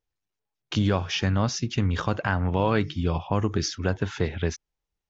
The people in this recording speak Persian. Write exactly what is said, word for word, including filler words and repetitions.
گیاهشناسی که میخواد انواع گیاها رو به صورت فهرست